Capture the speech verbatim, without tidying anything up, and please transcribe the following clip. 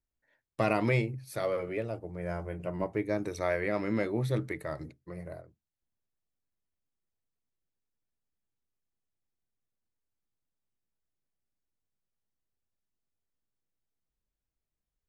Para mí, sabe bien la comida. Mientras más picante, sabe bien. A mí me gusta el picante. Mira,